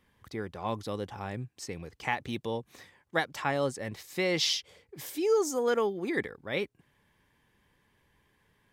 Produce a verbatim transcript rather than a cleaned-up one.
Dear dogs all the time, same with cat people. Reptiles and fish feels a little weirder, right?